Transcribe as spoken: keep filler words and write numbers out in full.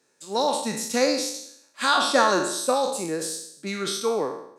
lost its taste, how shall its saltiness be restored?